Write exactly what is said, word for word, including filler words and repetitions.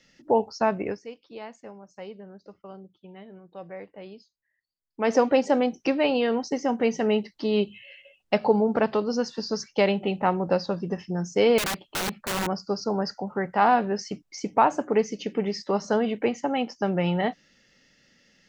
Um pouco, sabe. Eu sei que essa é uma saída, não estou falando que, né, eu não estou aberta a isso, mas é um pensamento que vem, eu não sei se é um pensamento que é comum para todas as pessoas que querem tentar mudar sua vida financeira, que querem ficar numa situação mais confortável, se se passa por esse tipo de situação e de pensamento também, né.